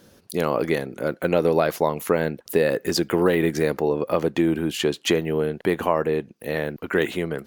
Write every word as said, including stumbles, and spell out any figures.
you know, again, a, another lifelong friend that is a great example of, of a dude who's just genuine, big-hearted, and a great human.